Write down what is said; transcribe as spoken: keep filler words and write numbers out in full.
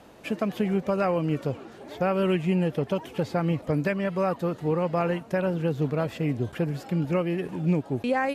Czy tam coś wypadało mi to, sprawy rodzinne, to to czasami pandemia była, to choroba, ale teraz już zubra się idą. Przede wszystkim zdrowie wnuków. Ja